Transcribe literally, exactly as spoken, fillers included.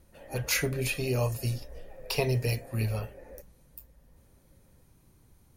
A tributary of the Kennebec River.